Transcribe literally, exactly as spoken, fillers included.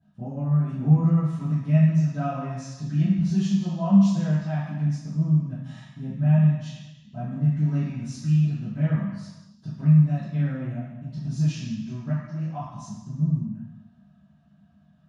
For, in order for the Gens of Dalius to be in position to launch their attack against the moon, he had managed, by manipulating the speed of the barrels, to bring that area into position directly opposite the moon.